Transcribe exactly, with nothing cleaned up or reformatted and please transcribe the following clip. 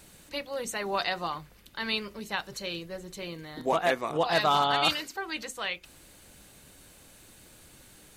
People who say whatever. I mean, without the T. There's a T in there. Whatever. Whatever. whatever. I mean, it's probably just like...